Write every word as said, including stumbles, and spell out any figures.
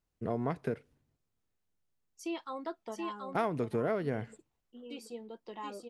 No, un máster. Sí, a un doctorado. Ah, un doctorado ya. Sí, sí, un doctorado.